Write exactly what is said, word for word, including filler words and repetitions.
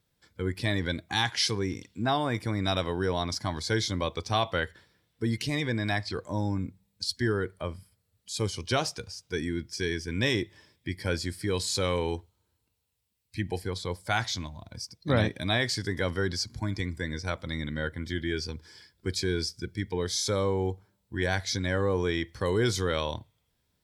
that we can't even actually, not only can we not have a real honest conversation about the topic, but you can't even enact your own spirit of social justice that you would say is innate because you feel so, people feel so factionalized. Right. And I, and I actually think a very disappointing thing is happening in American Judaism, which is that people are so reactionarily pro-Israel